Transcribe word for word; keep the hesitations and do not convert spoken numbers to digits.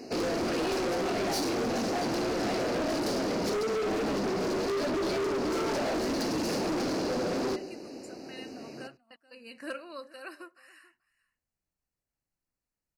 ये करो वो करो।